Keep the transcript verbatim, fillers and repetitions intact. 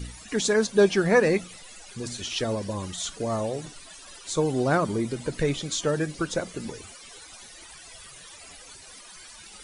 Doctor says, does your head ache? Missus Schallibaum squalled, so loudly that the patient started perceptibly.